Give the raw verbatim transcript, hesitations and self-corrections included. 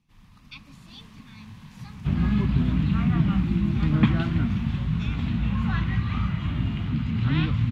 At the same time, some